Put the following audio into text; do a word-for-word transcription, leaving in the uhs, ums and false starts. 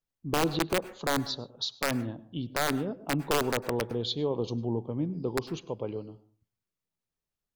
Bèlgica, França, Espanya i Itàlia han col·laborat en la creació o desenvolupament de gossos papallona.